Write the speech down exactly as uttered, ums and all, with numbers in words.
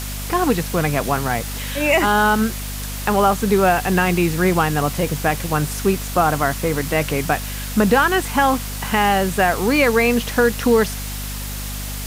God, we just want to get one right. Yeah. Um, and we'll also do a, a nineties rewind that'll take us back to one sweet spot of our favorite decade. But Madonna's health has uh, rearranged her tour